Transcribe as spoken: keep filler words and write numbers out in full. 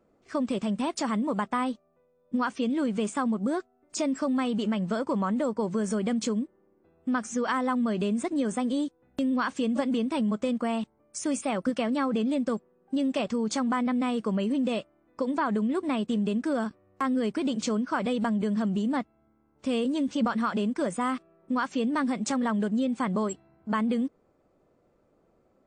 không thể thành thép cho hắn một bạt tai. Ngõa Phiến lùi về sau một bước, chân không may bị mảnh vỡ của món đồ cổ vừa rồi đâm trúng. Mặc dù A Long mời đến rất nhiều danh y, nhưng Ngõa Phiến vẫn biến thành một tên que, xui xẻo cứ kéo nhau đến liên tục. Nhưng kẻ thù trong ba năm nay của mấy huynh đệ cũng vào đúng lúc này tìm đến cửa, ba người quyết định trốn khỏi đây bằng đường hầm bí mật. Thế nhưng khi bọn họ đến cửa ra, Ngõa Phiến mang hận trong lòng đột nhiên phản bội, bán đứng.